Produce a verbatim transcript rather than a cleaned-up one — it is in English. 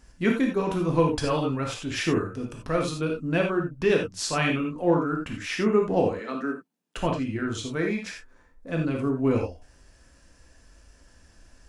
You can go to the hotel and rest assured that the president never did sign an order to shoot a boy under twenty years of age, and never will.